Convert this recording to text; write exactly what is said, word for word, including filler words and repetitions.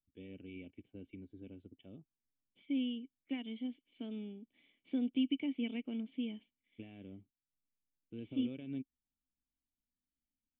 Perry, artistas así, no sé si habrás escuchado. Sí, claro, ellas son, son típicas y reconocidas. Claro. Entonces Sí, Aurora no